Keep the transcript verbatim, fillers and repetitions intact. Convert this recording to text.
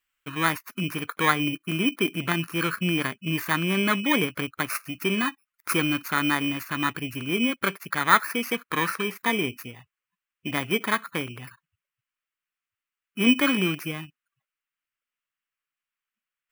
Власть интеллектуальной элиты и банкиров мира, несомненно, более предпочтительна, чем национальное самоопределение, практиковавшееся в прошлые столетия. Давид Рокфеллер. Интерлюдия.